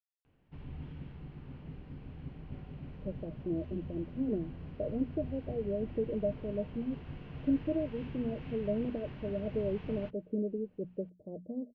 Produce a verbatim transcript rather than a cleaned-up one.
Professional and Fontana, that wants to help our real estate investor listeners, consider reaching out to learn about collaboration opportunities with this podcast